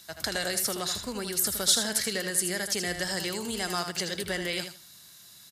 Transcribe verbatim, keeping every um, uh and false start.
قال رئيس الحكومة يوسف شاهد خلال زيارة نادها اليوم إلى معبد الغريب